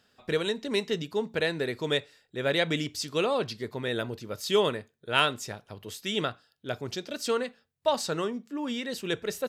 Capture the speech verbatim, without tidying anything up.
prevalentemente di comprendere come le variabili psicologiche come la motivazione, l'ansia, l'autostima, la concentrazione possano influire sulle prestazioni